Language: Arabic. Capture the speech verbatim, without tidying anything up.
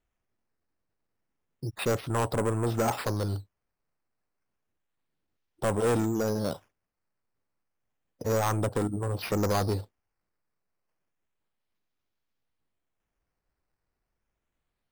انت شايف ان هو تراب الماس ده احسن من؟ طب ايه ال... ايه عندك المنافسة اللي بعديها؟